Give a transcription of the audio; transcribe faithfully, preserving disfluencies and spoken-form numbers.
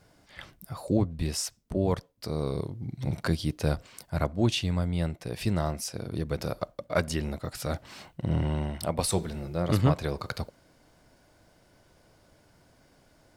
Хобби, спорт, какие-то рабочие моменты, финансы. Я бы это отдельно как-то обособленно, да, рассматривал, угу. как такое.